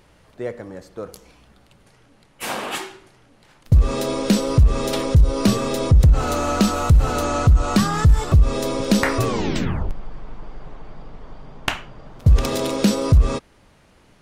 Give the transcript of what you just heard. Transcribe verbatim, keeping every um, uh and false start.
Tiekämies tör.